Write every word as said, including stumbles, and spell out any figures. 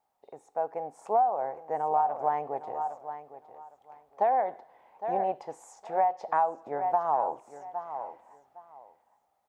is spoken slower than a lot of languages. Third, you need to stretch out your vowels.